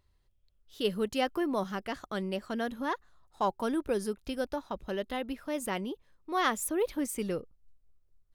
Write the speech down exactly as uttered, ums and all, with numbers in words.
শেহতীয়াকৈ মহাকাশ অন্বেষণত হোৱা সকলো প্ৰযুক্তিগত সফলতাৰ বিষয়ে জানি মই আচৰিত হৈছিলোঁ।